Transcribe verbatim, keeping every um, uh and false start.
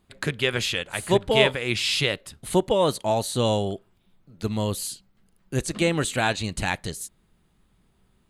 could give a shit. I football, could give a shit. Football is also the most. It's a game of strategy and tactics.